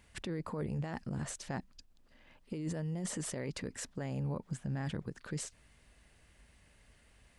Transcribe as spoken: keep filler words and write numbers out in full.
After recording that last fact, it is unnecessary to explain what was the matter with Christ.